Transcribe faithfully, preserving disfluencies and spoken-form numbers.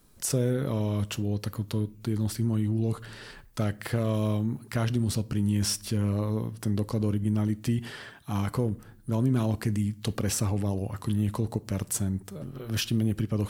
čo bolo takouto jednou z tých mojich úloh, tak každý musel priniesť ten doklad originality a ako veľmi málo kedy to presahovalo ako niekoľko percent. V ešte menej prípadoch